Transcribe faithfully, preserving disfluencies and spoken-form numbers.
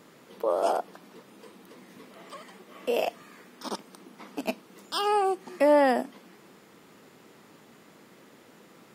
But yeah. uh.